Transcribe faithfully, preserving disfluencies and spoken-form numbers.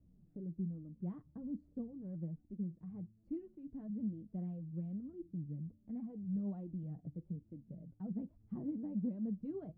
Filipino lumpia. I was so nervous because I had two to three pounds of meat that I randomly seasoned and I had no idea if it tasted good. I was like, how did my grandma do it?